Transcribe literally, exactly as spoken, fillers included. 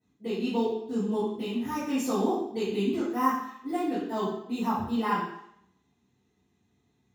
Để đi bộ từ một đến hai cây số để đến được ga, lên được tàu, đi học đi làm.